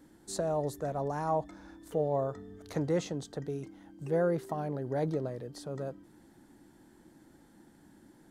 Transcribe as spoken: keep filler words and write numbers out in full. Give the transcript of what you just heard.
Cells that allow for conditions to be very finely regulated so that